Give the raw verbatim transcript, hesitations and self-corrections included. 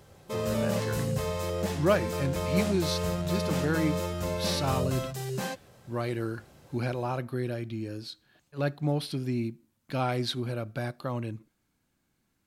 in that period. Right, and he was just a very solid writer who had a lot of great ideas. Like most of the guys who had a background in